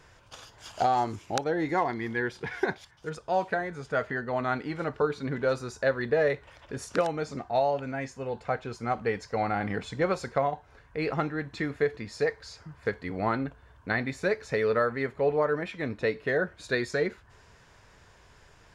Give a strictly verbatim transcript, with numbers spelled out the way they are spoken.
Um, well, there you go. I mean, there's there's all kinds of stuff here going on. Even a person who does this every day is still missing all the nice little touches and updates going on here. So give us a call, eight hundred, two five six, five one nine six. Haylett R V of Coldwater, Michigan. Take care. Stay safe.